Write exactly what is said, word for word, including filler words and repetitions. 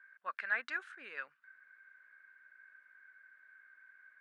What can I do for you?